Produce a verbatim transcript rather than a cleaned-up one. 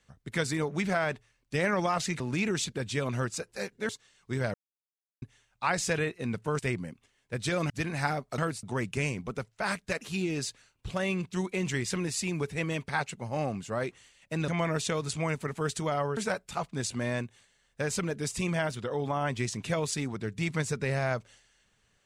Because, you know, we've had Dan Orlovsky, the leadership that Jalen Hurts, there's, we've had, I said it in the first statement, that Jalen didn't have a Hurts great game. But the fact that he is playing through injury, some of the scene with him and Patrick Mahomes, right? And to come on our show this morning for the first two hours, there's that toughness, man. That's something that this team has with their O-line, Jason Kelce, with their defense that they have.